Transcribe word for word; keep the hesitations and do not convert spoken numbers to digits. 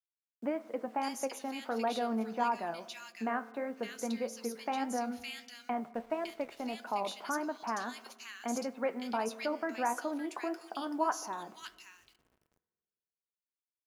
This is a fanfiction for LEGO Ninjago, Masters of Spinjitzu fandom, and the fanfiction is called Time of Past, and it is written by Silver Draconiquus on Wattpad.